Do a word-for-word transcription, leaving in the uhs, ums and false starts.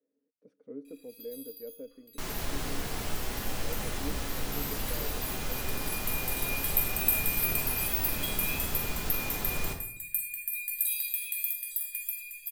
Das größte Problem der derzeitigen